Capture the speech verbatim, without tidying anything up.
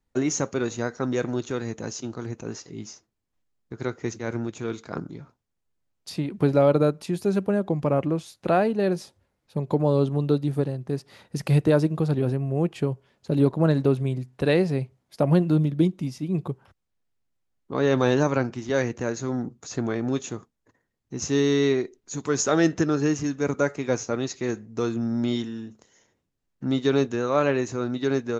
lista, pero sí va a cambiar mucho el G T A cinco al G T A seis. Yo creo que sí va a haber mucho el cambio. Sí, pues la verdad, si usted se pone a comparar los trailers, son como dos mundos diferentes. Es que G T A cinco salió hace mucho, salió como en el dos mil trece, estamos en dos mil veinticinco. Oye, además la franquicia de G T A eso se mueve mucho. Ese, supuestamente, no sé si es verdad que gastaron es que dos mil millones de dólares o dos millones de